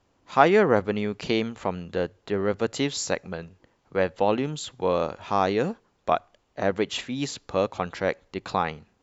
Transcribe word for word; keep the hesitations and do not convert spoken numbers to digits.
higher revenue came from the derivatives segment where volumes were higher but average fees per contract declined